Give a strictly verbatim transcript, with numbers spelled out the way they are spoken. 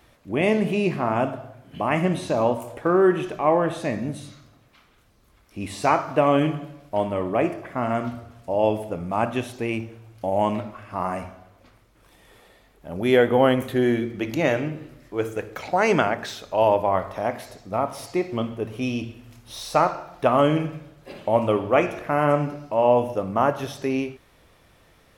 when he had by himself purged our sins, he sat down on the right hand of the Majesty on high. And we are going to begin with the climax of our text, that statement that he sat down on the right hand of the Majesty.